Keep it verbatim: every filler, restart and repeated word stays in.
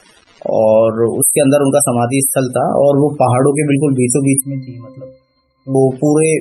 और उसके अंदर उनका समाधि स्थल था और वो पहाड़ों के बिल्कुल बीचों बीच में थी। मतलब वो पूरे